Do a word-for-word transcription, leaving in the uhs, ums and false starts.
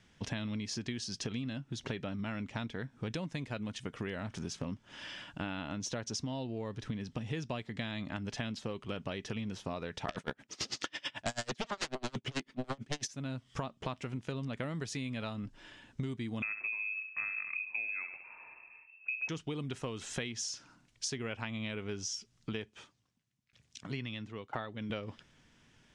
town when he seduces Talina, who's played by Maren Cantor, who I don't think had much of a career after this film, uh, and starts a small war between his his biker gang and the townsfolk led by Talina's father, Tarver. Uh, it's more one piece than a plot-driven film. Like, I remember seeing it on Mubi one. Just Willem Dafoe's face, cigarette hanging out of his lip, leaning in through a car window.